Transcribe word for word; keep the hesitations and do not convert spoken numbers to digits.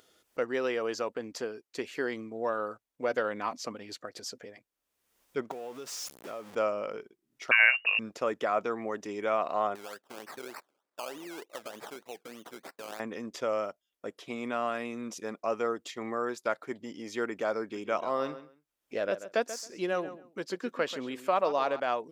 but really always open to to hearing more whether or not somebody is participating. The goal of this of the trial to like gather more data on rare cancers. Are you eventually hoping to expand into like canines and other tumors that could be easier to gather data on? Yeah, that's that's you know it's a good question. We've thought a lot about